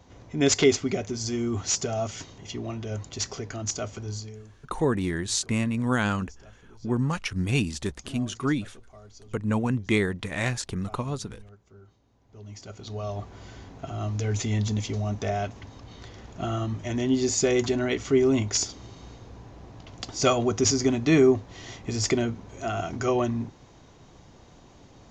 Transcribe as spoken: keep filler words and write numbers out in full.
In this case, we got the zoo stuff, if you wanted to just click on stuff for the zoo. The courtiers standing round were much amazed at the king's grief, but no one dared to ask him the cause of it. For building stuff as well. Um, there's the engine if you want that. Um, and then you just say generate free links. So what this is going to do is it's going to uh, go and